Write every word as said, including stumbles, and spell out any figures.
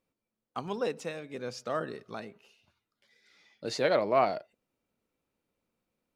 I'm gonna let Tav get us started. Like, let's see, I got a lot.